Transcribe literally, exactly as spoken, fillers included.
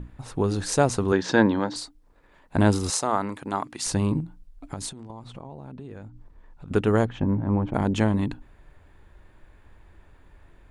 was excessively sinuous, and as the sun could not be seen, I soon lost all idea of the direction in which I journeyed.